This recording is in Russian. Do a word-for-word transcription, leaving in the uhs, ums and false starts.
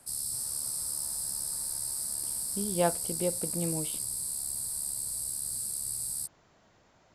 и я к тебе поднимусь